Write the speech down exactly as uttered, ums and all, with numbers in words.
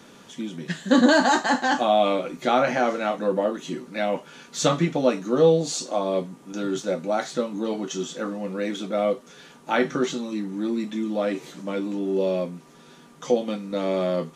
excuse me, uh, gotta have an outdoor barbecue. Now, some people like grills. Uh, there's that Blackstone grill, which is everyone raves about. I personally really do like my little um, Coleman uh,